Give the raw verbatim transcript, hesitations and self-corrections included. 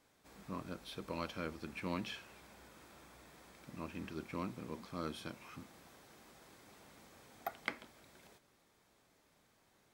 Right, that's a bite over the joint, but not into the joint, but we'll close that one.